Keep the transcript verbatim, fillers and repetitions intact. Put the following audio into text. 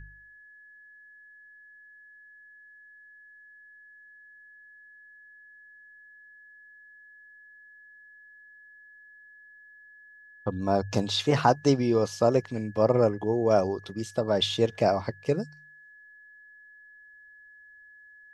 طب ما كانش في حد بيوصلك من بره لجوه او اتوبيس تبع الشركة او حاجة كده؟